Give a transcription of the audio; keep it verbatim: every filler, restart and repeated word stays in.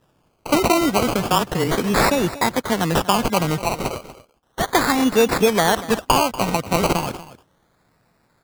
Campaigning votes for Foxes that he's safe, ethical, and responsible in his office. Let the high-end goods give love with all the high protocols.